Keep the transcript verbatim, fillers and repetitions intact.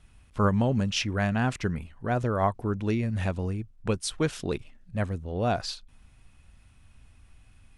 For a moment she ran after me, rather awkwardly and heavily, but swiftly, nevertheless.